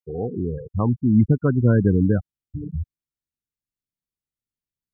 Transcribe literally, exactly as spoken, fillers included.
예, 다음 주 이사까지 가야 되는데